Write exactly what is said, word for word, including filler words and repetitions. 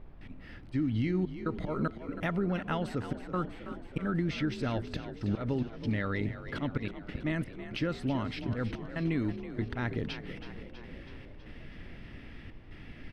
Do you, your partner, everyone else a favor? Introduce yourself to this revolutionary company. Manscaped just launched their brand new package.